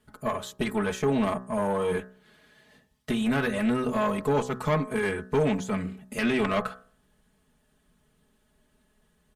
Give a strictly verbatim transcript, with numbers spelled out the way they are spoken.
og spekulationer og øh, det ene og det andet. Og i går så kom øh, bogen, som alle jo nok